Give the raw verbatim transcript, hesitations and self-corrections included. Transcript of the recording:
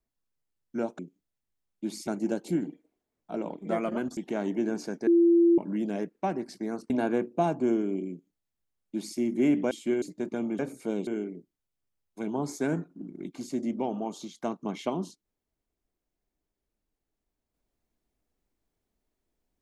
leur de candidature. Alors, dans la même, ce qui est arrivé d'un certain... Lui n'avait pas d'expérience, il n'avait pas de, de C V. C'était un chef euh, vraiment simple et qui s'est dit, bon, moi aussi, je tente ma chance.